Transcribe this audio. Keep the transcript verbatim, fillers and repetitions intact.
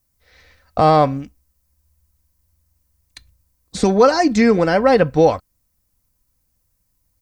Um, so what I do when I write a book